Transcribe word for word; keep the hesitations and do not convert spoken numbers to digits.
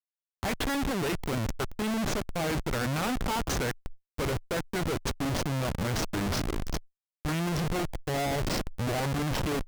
I turn to Lakeland for cleaning supplies that are non-toxic but effective at sprucing up my spaces. Reusable cloths, laundry soap,